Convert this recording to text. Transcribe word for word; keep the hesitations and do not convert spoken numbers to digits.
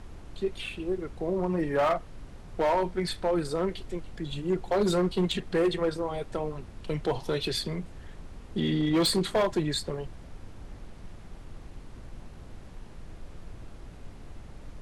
o que, que chega, como manejar, qual o principal exame que tem que pedir, qual exame que a gente pede, mas não é tão, tão importante assim. E eu sinto falta disso também.